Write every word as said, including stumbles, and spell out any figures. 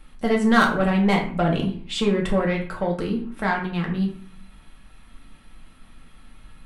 That is not what I meant, Bunny, she retorted coldly, frowning at me.